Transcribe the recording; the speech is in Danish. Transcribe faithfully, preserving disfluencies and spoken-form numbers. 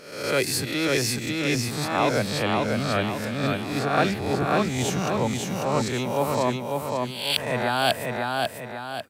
aldrig på grundigt synspunkt i forhold til, hvorfor at jeg, at jeg, at jeg